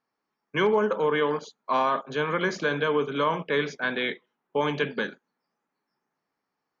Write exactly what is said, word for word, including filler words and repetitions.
New World orioles are generally slender with long tails and a pointed bill.